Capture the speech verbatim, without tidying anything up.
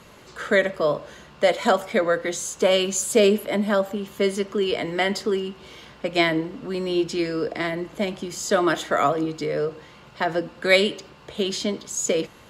critical that healthcare workers stay safe and healthy physically and mentally. Again, we need you, and thank you so much for all you do. Have a great, patient, safe